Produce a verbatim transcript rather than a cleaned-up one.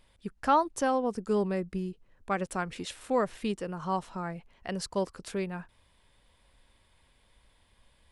You can't tell what the girl may be by the time she's four feet and a half high and is called Katrina.